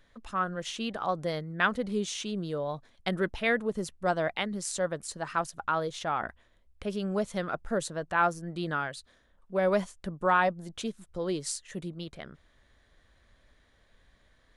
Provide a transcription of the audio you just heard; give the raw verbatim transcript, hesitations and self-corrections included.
Upon Rashid al-Din mounted his she-mule and repaired with his brother and his servants to the house of Ali Shar, taking with him a purse of a thousand dinars, wherewith to bribe the chief of police should he meet him.